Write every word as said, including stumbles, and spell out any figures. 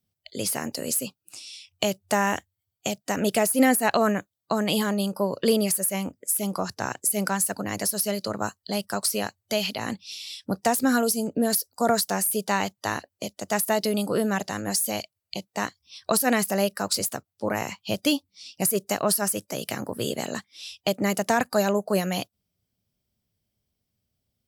lisääntyisi. Että, että mikä sinänsä on, on ihan niin kuin linjassa sen, sen, kohta, sen kanssa, kun näitä sosiaaliturvaleikkauksia tehdään. Mutta tässä mä haluaisin myös korostaa sitä, että, että tässä täytyy niin kuin ymmärtää myös se, että osa näistä leikkauksista puree heti ja sitten osa sitten ikään kuin viivellä. Että näitä tarkkoja lukuja me